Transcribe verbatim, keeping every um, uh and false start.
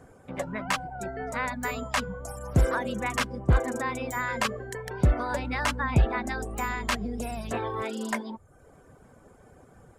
The rest of the time I ain't keep. All these rappers just talking about it, I know. Boy, nobody got no style. You, yeah, yeah, I ain't.